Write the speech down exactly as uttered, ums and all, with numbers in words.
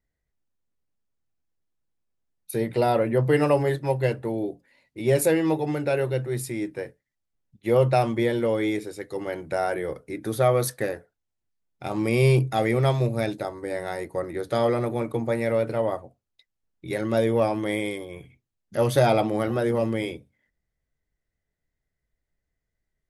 Sí, claro, yo opino lo mismo que tú. Y ese mismo comentario que tú hiciste, yo también lo hice, ese comentario. Y tú sabes que a mí había una mujer también ahí cuando yo estaba hablando con el compañero de trabajo. Y él me dijo a mí, o sea, la mujer me dijo a mí,